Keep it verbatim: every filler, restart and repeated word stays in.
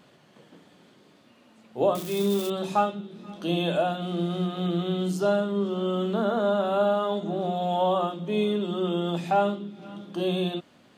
وبالحق أنزلناه وبالحق